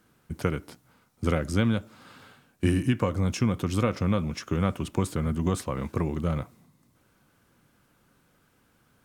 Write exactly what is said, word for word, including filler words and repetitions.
teret zrak zemlja. I ipak, znači, unatoč zračnoj nadmoći koju je NATO uspostavio nad Jugoslavijom prvog dana